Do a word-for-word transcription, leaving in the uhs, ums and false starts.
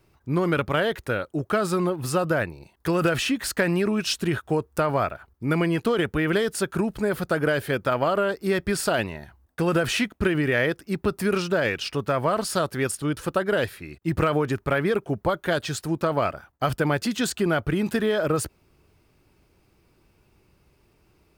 Номер проекта указан в задании. Кладовщик сканирует штрих-код товара. На мониторе появляется крупная фотография товара и описание. Кладовщик проверяет и подтверждает, что товар соответствует фотографии, и проводит проверку по качеству товара. Автоматически на принтере распространяется